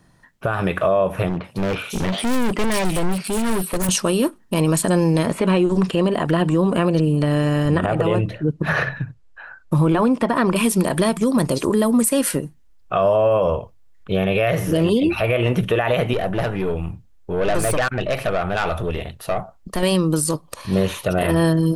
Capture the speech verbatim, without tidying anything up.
فاهمك، اه فهمتك، ماشي ماشي. ماشي، تنقع البانيه فيها وتسيبها شويه، يعني مثلا سيبها يوم كامل، قبلها بيوم اعمل النقع ناكل دوت. امتى؟ ما هو لو انت بقى مجهز من قبلها بيوم، ما انت بتقول لو مسافر. اه، يعني جاهز ال- جميل. الحاجة اللي انت بتقولي عليها دي قبلها بيوم، ولما اجي بالظبط. اعمل اكله بعملها على طول يعني، صح؟ تمام بالظبط. ماشي تمام. آه